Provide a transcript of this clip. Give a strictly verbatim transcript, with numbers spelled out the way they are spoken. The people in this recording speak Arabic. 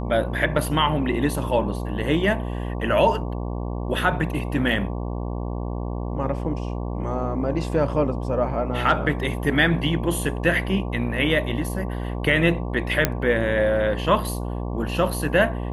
ب- بحب اسمعهم لإليسا خالص، اللي هي العقد وحبة اهتمام. ما اعرفهمش، ما ماليش فيها خالص بصراحة حبة انا. اهتمام دي بص بتحكي ان هي اليسا كانت بتحب آه، شخص، والشخص ده